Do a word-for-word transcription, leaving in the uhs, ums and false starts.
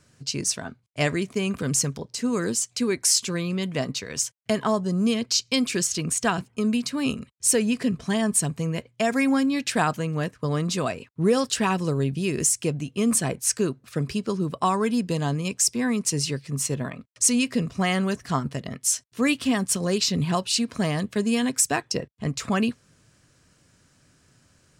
to choose from. Everything from simple tours to extreme adventures and all the niche, interesting stuff in between. So you can plan something that everyone you're traveling with will enjoy. Real traveler reviews give the inside scoop from people who've already been on the experiences you're considering. So you can plan with confidence. Free cancellation helps you plan for the unexpected. And twenty